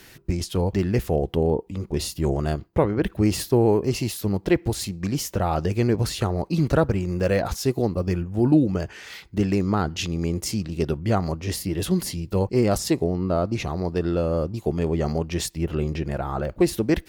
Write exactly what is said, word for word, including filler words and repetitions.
peso delle foto in questione. Proprio per questo esistono tre possibili strade che noi possiamo intraprendere a seconda del volume delle immagini mensili che dobbiamo gestire su un sito e a seconda, diciamo, del, di come vogliamo gestirle in generale. Questo perché